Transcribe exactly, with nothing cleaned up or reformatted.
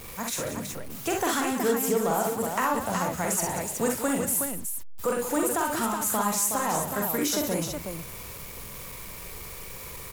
Get the high-end goods you love without the high price tag with Quince. Go to quince dot com slash style for free shipping.